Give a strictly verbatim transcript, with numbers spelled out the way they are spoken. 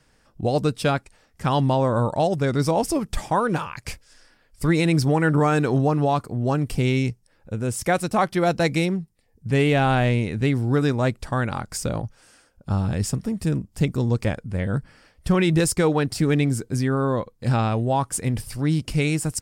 Waldichuk, Kyle Muller are all there. There's also Tarnok. Three innings, one earned run, one walk, one K. The scouts I talked to at that game, they uh, they really like Tarnok, so uh, it's something to take a look at there. Tony Disco went two innings, zero uh, walks, and three Ks. That's